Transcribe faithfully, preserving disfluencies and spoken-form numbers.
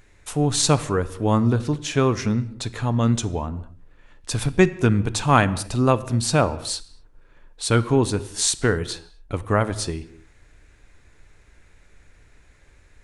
For suffereth one little children to come unto one, to forbid them betimes to love themselves, so causeth the spirit of gravity.